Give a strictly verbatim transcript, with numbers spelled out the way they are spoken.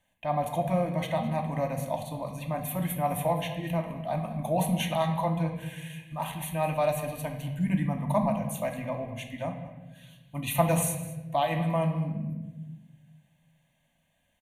damals Gruppe überstanden hat oder das auch so sich mal ins Viertelfinale vorgespielt hat und einen, einen Großen schlagen konnte. Im Achtelfinale war das ja sozusagen die Bühne, die man bekommen hat als Zweitliga-Oberspieler. Und ich fand, das war eben immer ein